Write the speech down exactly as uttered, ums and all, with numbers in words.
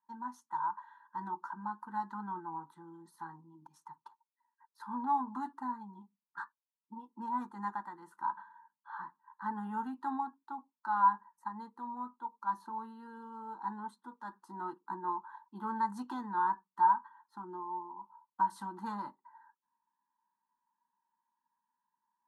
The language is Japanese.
出ました？あの、鎌倉殿のじゅうさんにんでしたっけ？その舞台に、あ、み見られてなかったですか？はい。あの、頼朝とか実朝とか、そういうあの人たちの、あの、いろんな事件のあった、その場所で